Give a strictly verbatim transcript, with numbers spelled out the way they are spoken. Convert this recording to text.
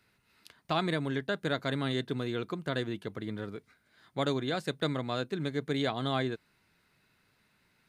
தாமிரம் உள்ளிட்ட பிற கரிம ஏற்றுமதிகளுக்கும் தடை விதிக்கப்படுகின்றது. வடகொரியா செப்டம்பர் மாதத்தில் மிகப்பெரிய அணு ஆயுத